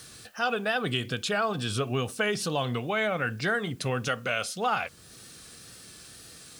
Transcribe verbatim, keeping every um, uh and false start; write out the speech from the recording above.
how to navigate the challenges that we'll face along the way on our journey towards our best life.